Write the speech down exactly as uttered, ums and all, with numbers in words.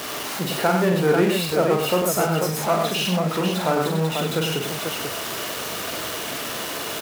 Ich kann den Bericht aber trotz seiner sympathischen Grundhaltung nicht unterstützen.